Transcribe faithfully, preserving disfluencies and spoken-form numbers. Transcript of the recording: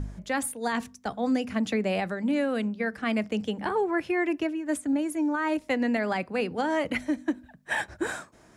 just left the only country they ever knew, and you're kind of thinking, oh, we're here to give you this amazing life. And then they're like, wait, what?